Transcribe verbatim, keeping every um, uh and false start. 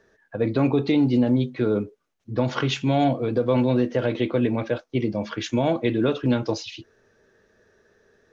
avec d'un côté une dynamique euh, d'enfrichement, euh, d'abandon des terres agricoles les moins fertiles et d'enfrichement, et de l'autre une intensification